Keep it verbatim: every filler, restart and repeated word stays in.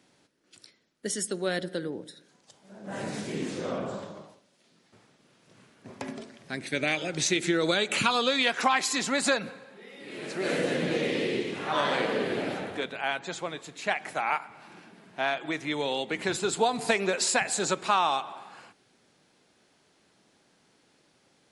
This is the word of the Lord. Thanks be to God. Thank you for that. Let me see if you're awake. Hallelujah, Christ is risen. He's risen indeed. Hallelujah. Good. I uh, just wanted to check that uh, with you all, because there's one thing that sets us apart